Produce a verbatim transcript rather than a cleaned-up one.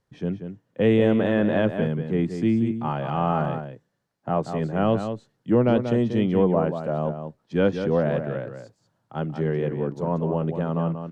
A M and F M K C I I. Halcyon House, you're not changing your lifestyle, just your address. I'm Jerry Edwards on the one to count on.